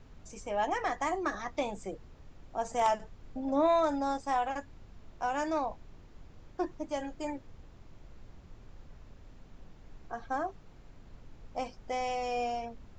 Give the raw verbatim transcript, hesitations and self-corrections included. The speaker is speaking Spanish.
Si se van a matar, mátense. O sea, no, no, o sea, ahora, ahora no, ya no tiene, ajá, este,